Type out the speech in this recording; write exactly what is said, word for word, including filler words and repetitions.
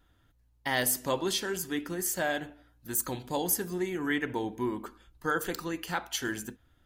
As Publishers Weekly said, this compulsively readable book perfectly captures the